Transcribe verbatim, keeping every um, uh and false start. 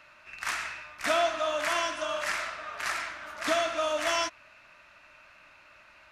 Go, go, Lonzo! Go, go, Lonzo!